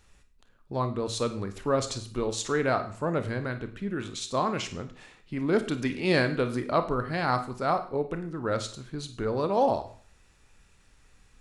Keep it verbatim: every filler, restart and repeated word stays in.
Long Bill suddenly thrust his bill straight out in front of him, and to Peter's astonishment, he lifted the end of the upper half without opening the rest of his bill at all.